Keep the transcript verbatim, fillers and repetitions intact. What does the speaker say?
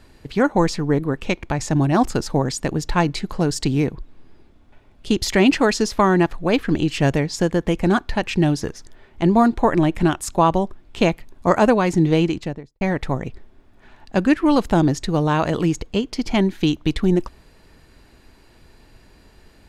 if your horse or rig were kicked by someone else's horse that was tied too close to you. Keep strange horses far enough away from each other so that they cannot touch noses, and more importantly, cannot squabble, kick, or otherwise invade each other's territory. A good rule of thumb is to allow at least eight to ten feet between the